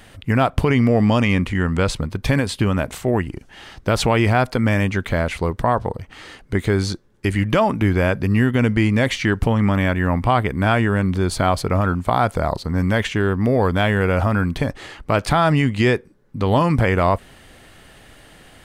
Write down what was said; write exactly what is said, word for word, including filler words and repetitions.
You're not putting more money into your investment. The tenant's doing that for you. That's why you have to manage your cash flow properly. Because if you don't do that, then you're going to be next year pulling money out of your own pocket. Now you're into this house at one hundred five thousand dollars. Then next year more. Now you're at one hundred ten. By the time you get the loan paid off,